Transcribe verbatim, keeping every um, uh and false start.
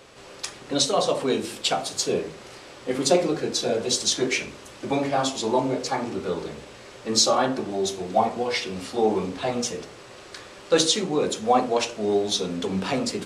I'm going to start off with chapter two. If we take a look at uh, this description, the bunkhouse was a long rectangular building. Inside, the walls were whitewashed and the floor unpainted. Those two words, whitewashed walls and unpainted